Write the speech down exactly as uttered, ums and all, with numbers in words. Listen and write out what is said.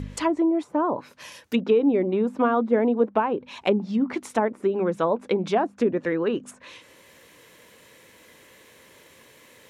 advertising yourself. Begin your new smile journey with Byte, and you could start seeing results in just two to three weeks.